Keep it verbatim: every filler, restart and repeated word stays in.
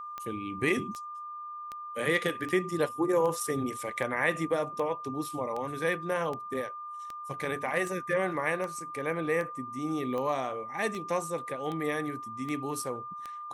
في البيت. هي كانت بتدي لاخويا وهو في سني، فكان عادي بقى بتقعد تبوس مروان زي ابنها وبتاع. فكانت عايزه تعمل معايا نفس الكلام اللي هي بتديني، اللي هو عادي بتهزر كأم يعني، وتديني بوسه.